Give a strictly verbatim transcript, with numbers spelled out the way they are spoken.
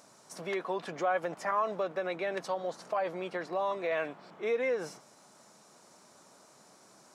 vehicle to drive in town, but then again, it's almost five meters long, and it is